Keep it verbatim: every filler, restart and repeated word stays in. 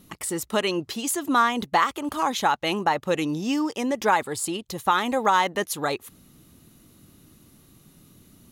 CarMax is putting peace of mind back in car shopping by putting you in the driver's seat to find a ride that's right for you.